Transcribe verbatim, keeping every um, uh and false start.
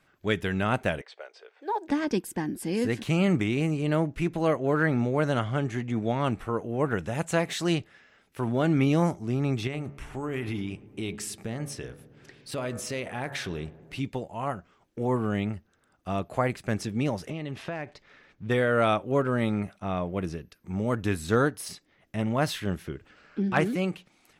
Wait, they're not that expensive. Not that expensive. They can be. You know, people are ordering more than one hundred yuan per order. That's actually, for one meal, Li-Ning Jiang, pretty expensive. So I'd say, actually, people are ordering uh, quite expensive meals. And in fact, they're uh, ordering, uh, what is it, more desserts and Western food. Mm-hmm. I think